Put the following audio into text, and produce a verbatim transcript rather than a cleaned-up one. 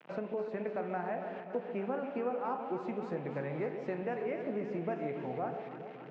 Person को send करना है तो केवल केवल आप उसी को सेंड करेंगे। सेंडर एक, रिसीवर एक होगा।